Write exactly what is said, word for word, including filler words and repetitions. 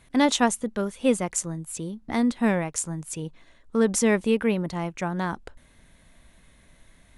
and I trust that both His Excellency and Her Excellency will observe the agreement I have drawn up.